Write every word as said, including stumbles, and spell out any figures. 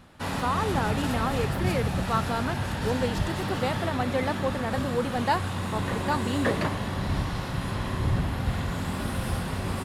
கால்ல அடினா எக்ஸ்ரே எடுத்து பார்க்காம உங்க இஷ்டத்துக்கு வேப்பில மஞ்சள்ல போட்டு நடந்து ஓடி வந்தா அப்படித்தான் வீங்கும்.